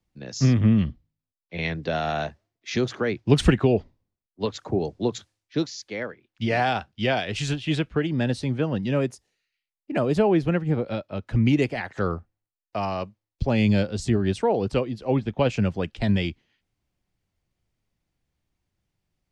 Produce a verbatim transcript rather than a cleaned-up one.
Mm-hmm. And uh, she looks great. Looks pretty cool. Looks cool. Looks she looks scary. Yeah, yeah. She's a, she's a pretty menacing villain. You know, it's you know, it's always whenever you have a, a comedic actor uh, playing a, a serious role, it's it's always the question of like, can they